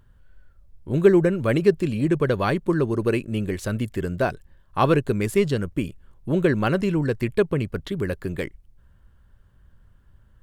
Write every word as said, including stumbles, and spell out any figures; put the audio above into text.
உங்களுடன் வணிகத்தில் ஈடுபட வாய்ப்புள்ள ஒருவரை நீங்கள் சந்தித்திருந்தால், அவருக்கு மெசேஜ் அனுப்பி உங்கள் மனதிலுள்ள திட்டப்பணி பற்றி விளக்குங்கள்.